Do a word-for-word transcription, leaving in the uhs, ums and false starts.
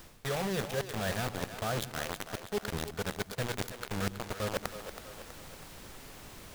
The only objection I have is prize money.